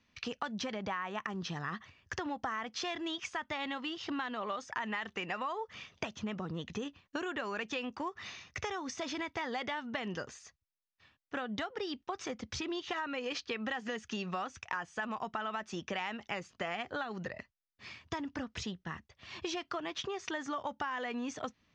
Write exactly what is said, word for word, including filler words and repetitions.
od Jedediah Angela, k tomu pár černých saténových Manolos a Nartinovou, teď nebo nikdy, rudou rtěnku, kterou seženete leda v Bendls. Pro dobrý pocit přimícháme ještě brazilský vosk a samoopalovací krém Estée Lauder. Ten pro případ, že konečně slezlo opálení z